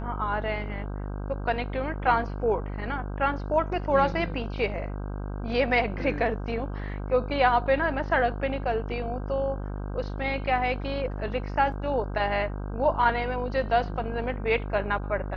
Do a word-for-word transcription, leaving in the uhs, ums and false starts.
यहाँ आ रहे हैं, तो कनेक्टिव में ट्रांसपोर्ट है ना, ट्रांसपोर्ट में थोड़ा सा ये पीछे है, ये मैं एग्री करती हूँ, क्योंकि यहाँ पे ना मैं सड़क पे निकलती हूँ तो उसमें क्या है कि रिक्शा जो होता है वो आने में मुझे दस पंद्रह मिनट वेट करना पड़ता है।